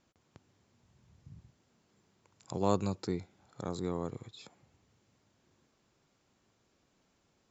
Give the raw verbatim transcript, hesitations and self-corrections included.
ладно ты разговаривать